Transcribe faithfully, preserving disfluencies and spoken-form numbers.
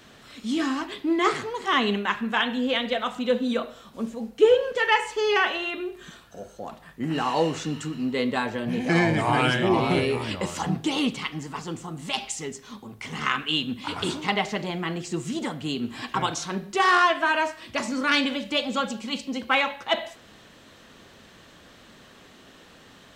Ja, nach dem Reinmachen waren die Herren ja noch wieder hier. Und wo ging da das her eben? Oh Gott, lauschen tuten denn da schon nicht auf. Nein, nein, nein, nein. Von Geld hatten sie was und vom Wechsels und Kram eben. Ach. Ich kann das ja denn mal nicht so wiedergeben. Aber ein Skandal war das, dass ein Reinewig denken soll, sie kriegten sich bei ihr Köpfen.